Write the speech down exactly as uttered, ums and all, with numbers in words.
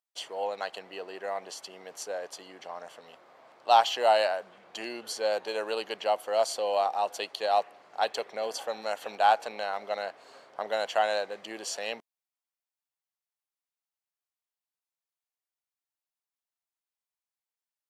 role and I can be a leader on this team, it's uh, it's a huge honor for me. Last year, I uh, Dubes uh, did a really good job for us, so I'll take I'll, I took notes from uh, from that, and I'm gonna I'm gonna try to do the same.